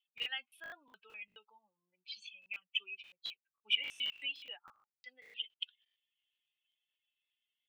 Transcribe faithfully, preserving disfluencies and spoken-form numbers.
原来这么多人都跟我们之前一样追这个剧。我觉得其实追剧啊，真的就是